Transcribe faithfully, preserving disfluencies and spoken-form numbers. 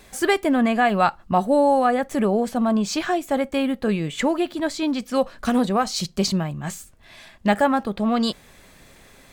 すべての願いは魔法を操る王様に支配されているという衝撃の真実を彼女は知ってしまいます。仲間と共に